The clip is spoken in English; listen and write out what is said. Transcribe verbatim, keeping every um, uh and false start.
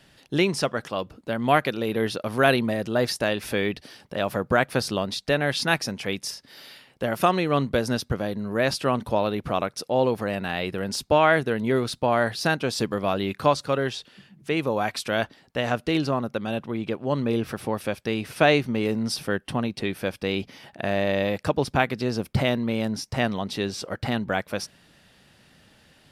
Lean Supper Club, they're market leaders of ready-made lifestyle food. They offer breakfast, lunch, dinner, snacks and treats. They're a family-run business providing restaurant-quality products all over N I. They're in Spar, they're in Eurospar, Centra SuperValu, Cost Cutters, Vivo Extra. They have deals on at the minute where you get one meal for four fifty, five mains for twenty-two fifty, uh, couples packages of ten mains, ten lunches or ten breakfasts.